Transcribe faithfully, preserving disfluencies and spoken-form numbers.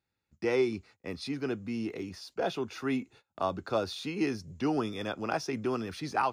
day, and she's going to be a special treat uh, because she is doing, and when I say doing, if she's out